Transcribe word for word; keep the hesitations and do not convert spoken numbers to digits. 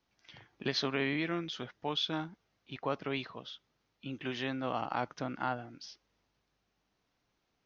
Le sobrevivieron su esposa y cuatro hijos, incluyendo a Acton Adams.